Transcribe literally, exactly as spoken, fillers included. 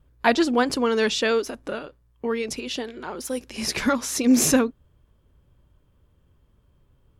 I just went to one of their shows at the orientation, and I was like, these girls seem so